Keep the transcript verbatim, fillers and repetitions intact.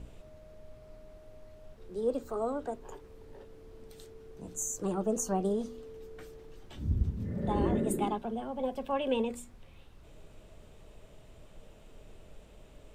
Beautiful, but it's, my oven's ready. I just got out from the oven after forty minutes.